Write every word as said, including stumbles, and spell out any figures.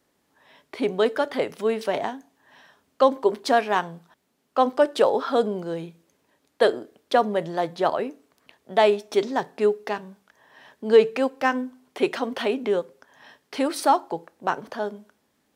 thì mới có thể vui vẻ. Con cũng cho rằng con có chỗ hơn người, tự cho mình là giỏi. Đây chính là kiêu căng. Người kiêu căng thì không thấy được thiếu sót của bản thân.